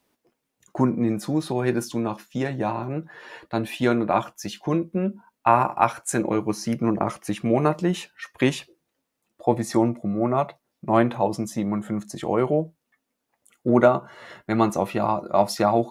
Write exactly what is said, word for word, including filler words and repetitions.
Kunden hinzu. So hättest du nach vier Jahren dann vierhundertachtzig Kunden, a achtzehn Euro siebenundachtzig monatlich, sprich Provision pro Monat neuntausendsiebenundfünfzig Euro. Oder wenn man es auf Jahr, aufs Jahr